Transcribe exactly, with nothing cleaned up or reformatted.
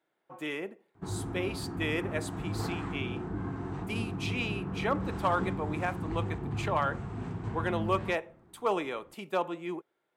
did, space did, S P C E. D G jumped the target, but we have to look at the chart. We're going to look at Twilio, T W